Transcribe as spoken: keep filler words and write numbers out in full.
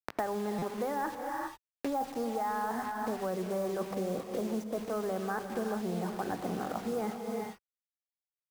un menor de edad, y aquí ya se vuelve lo que es este problema de los niños con la tecnología.